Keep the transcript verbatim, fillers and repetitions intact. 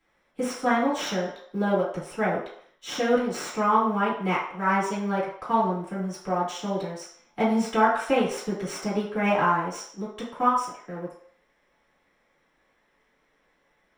His flannel shirt, low at the throat, showed his strong white neck rising like a column from his broad shoulders, and his dark face with the steady gray eyes looked across at her with